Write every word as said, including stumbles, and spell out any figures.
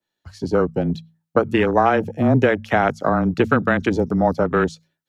is opened, but the alive and dead cats are in different branches of the multiverse